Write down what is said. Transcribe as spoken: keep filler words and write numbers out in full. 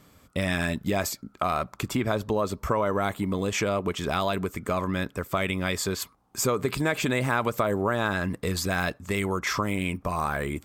And yes, uh, Kataib Hezbollah is a pro-Iraqi militia, which is allied with the government. They're fighting ISIS. So the connection they have with Iran is that they were trained by